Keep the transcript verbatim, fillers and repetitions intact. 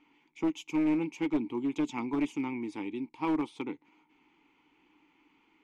숄츠 총리는 최근 독일제 장거리 순항 미사일인 타우러스를